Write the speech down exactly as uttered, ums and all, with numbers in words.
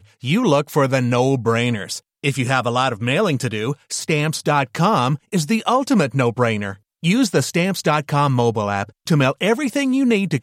You look for the no-brainers. If you have a lot of mailing to do, Stamps dot com is the ultimate no-brainer. Use the Stamps dot com mobile app to mail everything you need to